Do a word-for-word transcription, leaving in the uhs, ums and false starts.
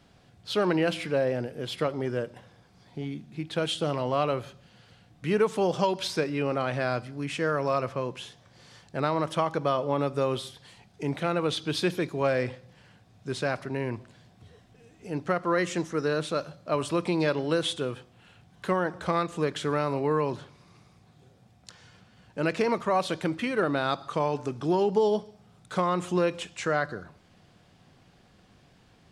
sermon yesterday, and it, it struck me that he he touched on a lot of beautiful hopes that you and I have. We share a lot of hopes. And I want to talk about one of those in kind of a specific way this afternoon. In preparation for this, I, I was looking at a list of current conflicts around the world. And I came across a computer map called the Global Conflict Tracker.